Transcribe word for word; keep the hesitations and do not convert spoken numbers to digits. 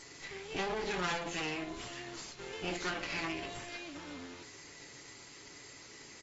In the divine veins, he's got chaos.